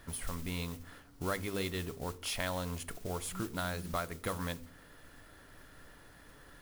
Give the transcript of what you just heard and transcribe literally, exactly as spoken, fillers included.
from being regulated or challenged or scrutinized by the government.